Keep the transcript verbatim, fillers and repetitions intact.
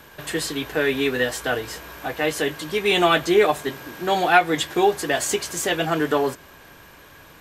electricity per year with our studies. Okay, so to give you an idea, off the normal average pool, it's about six to seven hundred dollars.